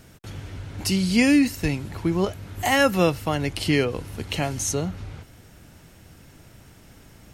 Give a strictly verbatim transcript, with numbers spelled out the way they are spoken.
Do you think we will ever find a cure for cancer?